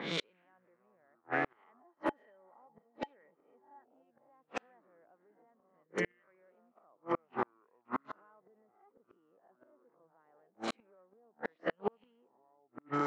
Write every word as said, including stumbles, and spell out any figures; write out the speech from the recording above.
in yonder mirror, and this will, I'll swear it, is not the exact letter of resentment for your insult, while the necessity of physical violence to your real person will be